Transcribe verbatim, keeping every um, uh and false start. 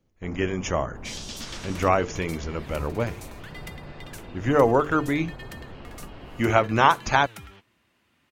and get in charge and drive things in a better way. If you're a worker bee, you have not tapped